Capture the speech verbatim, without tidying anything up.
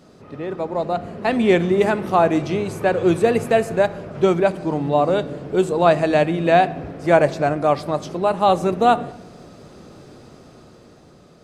Və burada həm yerli, həm xarici, istər özəl, istərsə də dövlət qurumları öz layihələri ilə ziyarətçilərin qarşısına çıxırlar. Hazırda